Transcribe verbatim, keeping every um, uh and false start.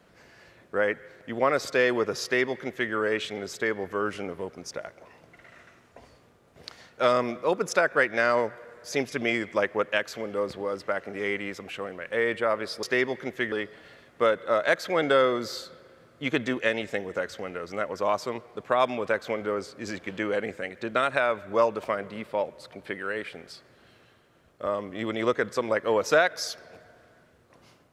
right? You want to stay with a stable configuration, a stable version of OpenStack. Um, OpenStack right now seems to me like what X Windows was back in the eighties. I'm showing my age, obviously. Stable configuration, but uh, X Windows, you could do anything with X Windows, and that was awesome. The problem with X Windows is you could do anything. It did not have well-defined default configurations. Um, you, when you look at something like O S X,